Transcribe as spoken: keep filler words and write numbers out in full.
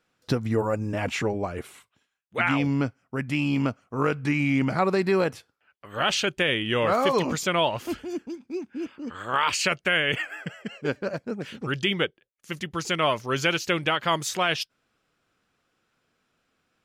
of your unnatural life. Wow. Redeem, redeem, redeem. How do they do it? Rashate, you're oh. fifty percent off. Rashate. Redeem it. fifty percent off. rosettastone.com slash